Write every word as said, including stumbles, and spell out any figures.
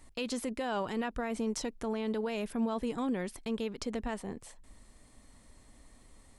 Ages ago, an uprising took the land away from wealthy owners and gave it to the peasants.